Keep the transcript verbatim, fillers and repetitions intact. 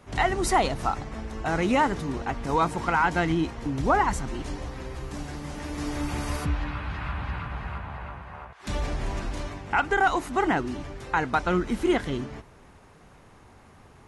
المسايفة، رياضة التوافق العضلي والعصبي. عبد الرؤوف برناوي، البطل الإفريقي.